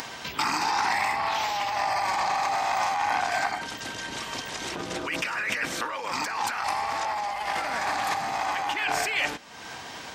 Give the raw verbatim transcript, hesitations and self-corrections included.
We gotta get through him, Delta. I can't see it.